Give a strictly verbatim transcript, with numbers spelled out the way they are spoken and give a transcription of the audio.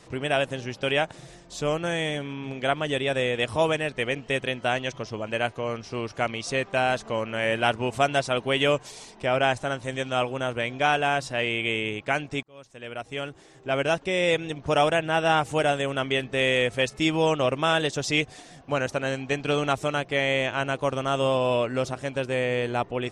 primera vez en su historia, son en eh, gran mayoría de, de jóvenes de veinte, treinta años, con sus banderas, con sus camisetas, con eh, las bufandas al cuello, que ahora están encendiendo algunas bengalas, hay cánticos, celebración. La verdad que por ahora nada fuera de un ambiente festivo, normal. Eso sí, bueno, están dentro de una zona que han acordonado los agentes de la policía